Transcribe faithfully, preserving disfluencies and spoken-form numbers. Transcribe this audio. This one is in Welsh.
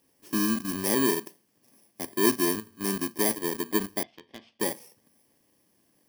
hi i newid, ac wedyn mynd i gerdded o gwmpas y castell.